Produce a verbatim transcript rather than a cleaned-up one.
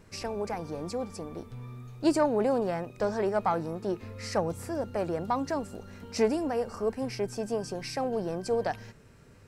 生物战研究的经历。一九五六年，德特里克堡营地首次被联邦政府指定为和平时期进行生物研究的